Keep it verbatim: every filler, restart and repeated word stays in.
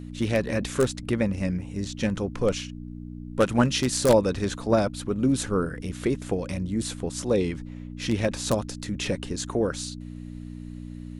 She had at first given him his gentle push, but when she saw that his collapse would lose her a faithful and useful slave, she had sought to check his course.